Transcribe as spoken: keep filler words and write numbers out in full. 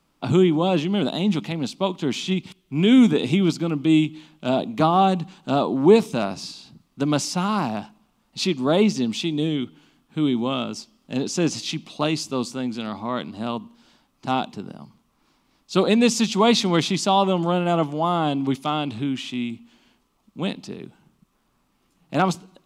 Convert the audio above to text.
who he was. You remember the angel came and spoke to her. She knew that he was going to be uh, God uh, with us, the Messiah. She'd raised him. She knew who he was. And it says she placed those things in her heart and held tight to them. So in this situation where she saw them running out of wine, we find who she went to. And I was